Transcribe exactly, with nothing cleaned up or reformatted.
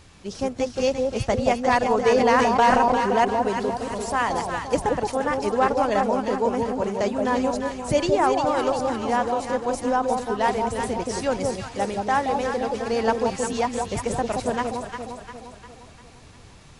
dirigente que estaría a cargo de la Barra Popular Juventud Rosada. Esta persona, Eduardo Agramonte Gómez, de cuarenta y un años, sería uno de los candidatos que pues iba a postular en estas elecciones. Lamentablemente lo que cree la policía es que esta persona